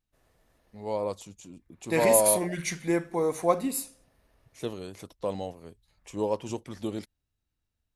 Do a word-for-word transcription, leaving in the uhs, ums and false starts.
Voilà, tu, tu, tu Tes risques vas. sont multipliés po- fois dix. C'est vrai, c'est totalement vrai. Tu auras toujours plus de risques